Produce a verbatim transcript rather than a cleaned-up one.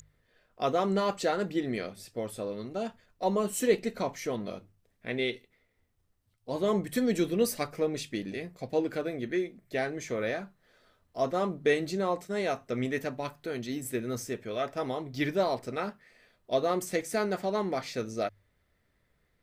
Adam ne yapacağını bilmiyor spor salonunda ama sürekli kapşonlu. Hani adam bütün vücudunu saklamış bildiğin. Kapalı kadın gibi gelmiş oraya. Adam bencin altına yattı. Millete baktı, önce izledi nasıl yapıyorlar. Tamam, girdi altına. Adam seksenle falan başladı zaten.